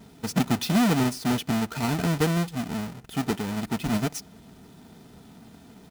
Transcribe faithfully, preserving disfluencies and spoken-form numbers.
Das Nikotin, wenn man es zum Beispiel lokal anwendet, wie im Zuge der Nikotinersatzprodukte,